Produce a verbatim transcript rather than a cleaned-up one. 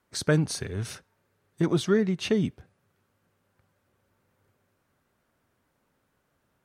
expensive. It was really cheap.